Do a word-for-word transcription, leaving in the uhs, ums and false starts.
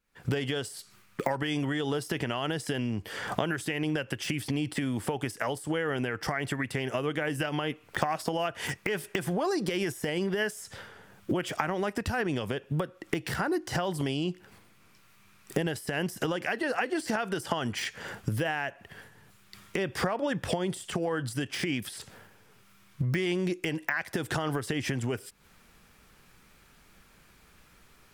They just are being realistic and honest and understanding that the Chiefs need to focus elsewhere, and they're trying to retain other guys that might cost a lot. If if Willie Gay is saying this, which I don't like the timing of it, but it kind of tells me, in a sense, like I just I just have this hunch that it probably points towards the Chiefs being in active conversations with